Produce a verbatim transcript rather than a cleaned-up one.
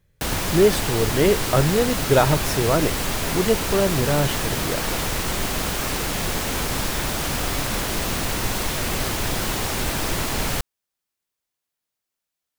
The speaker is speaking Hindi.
अपने स्टोर में अनियमित ग्राहक सेवा ने मुझे थोड़ा निराश कर दिया।